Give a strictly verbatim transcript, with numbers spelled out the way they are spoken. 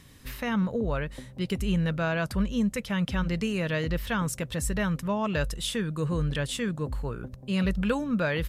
Fem år, vilket innebär att hon inte kan kandidera i det franska presidentvalet tjugohundratjugosju. Enligt Bloomberg